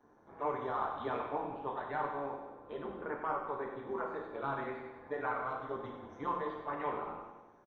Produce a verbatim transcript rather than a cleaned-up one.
Victoria y Alfonso Gallardo en un reparto de figuras estelares de la radiodifusión española.